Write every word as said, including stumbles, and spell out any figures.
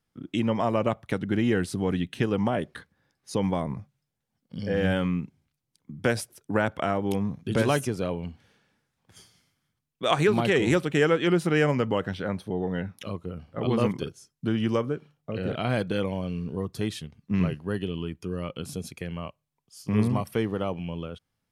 inom alla rapkategorier så var det ju Killer Mike som vann. Mm. Um, best rap album. Did best... you like his album? Ja, helt okej, okay, helt okej. Okay. Jag, jag lyssnade igenom det bara kanske en, två gånger. Okay. I, I loved it. Did you love it? Okay. Yeah, I had that on rotation, mm. like regularly throughout uh, since it came out. So mm. It was my favorite album on last.